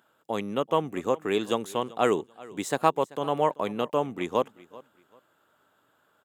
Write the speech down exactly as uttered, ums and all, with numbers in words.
অন্যতম বৃহৎ rail junction আৰু বিশাখাপট্টনমৰ অন্যতম বৃহৎ